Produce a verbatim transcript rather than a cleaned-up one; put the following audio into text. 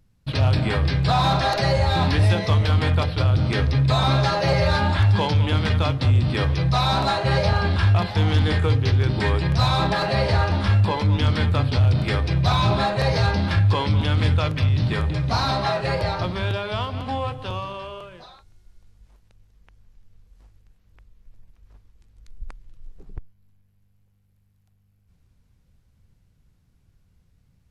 Flag girl. Me say come here make a flag girl. Come here make a beat you. I feel me like a Billy Goat. Come here make a flag girl. Come here make a beat you. I feel like I'm good.